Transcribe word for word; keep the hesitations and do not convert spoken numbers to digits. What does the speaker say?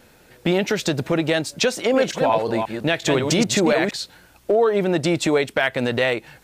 be interested to put against just image quality next to a D two X or even the D two H back in the day.